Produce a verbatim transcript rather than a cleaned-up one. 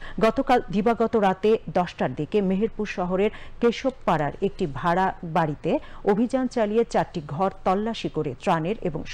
গতকাল দিবাগত রাতে দশটার দিকে মেহেরপুর শহরের কেশবপাড়ার একটি ভাড়া বাড়িতে অভিযান চালিয়ে চারটি ঘর তল্লাশি করে ত্রাণের এবং